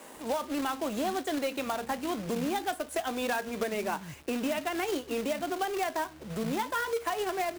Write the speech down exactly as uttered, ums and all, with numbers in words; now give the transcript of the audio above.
वो अपनी माँ को ये वचन दे के मारा था कि वो दुनिया का सबसे अमीर आदमी बनेगा, इंडिया का नहीं। इंडिया का तो बन गया था, दुनिया कहाँ दिखाई हमें अभी।